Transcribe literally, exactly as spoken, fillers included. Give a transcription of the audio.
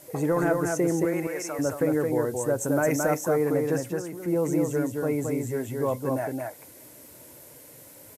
because you don't have the same radius on the fingerboard. So that's a nice upgrade, and it just feels easier and plays easier as you go up the neck.